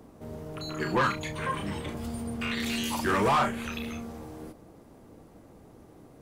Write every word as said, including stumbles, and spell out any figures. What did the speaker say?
It worked. You're alive.